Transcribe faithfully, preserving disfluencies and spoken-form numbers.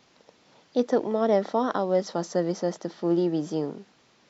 it took more than four hours for services to fully resume